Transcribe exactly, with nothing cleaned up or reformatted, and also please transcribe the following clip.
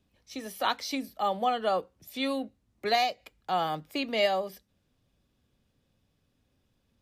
She's a sock. She's um, one of the few black um, females